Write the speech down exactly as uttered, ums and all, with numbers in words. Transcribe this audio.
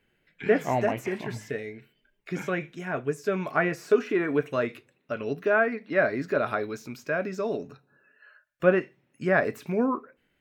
That's oh that's interesting. Because, like, yeah, wisdom, I associate it with, like, an old guy. Yeah, he's got a high wisdom stat. He's old. But, it, yeah, it's more